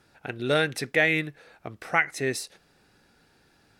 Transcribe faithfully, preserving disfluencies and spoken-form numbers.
and learn to gain and practice